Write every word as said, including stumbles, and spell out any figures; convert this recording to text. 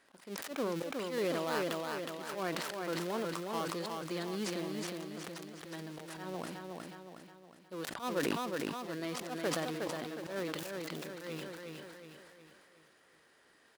A considerable period elapsed before I discovered one of the causes of the uneasiness in the Mendenhall family. It was poverty, poverty, and they suffered that evil to a very distinct degree.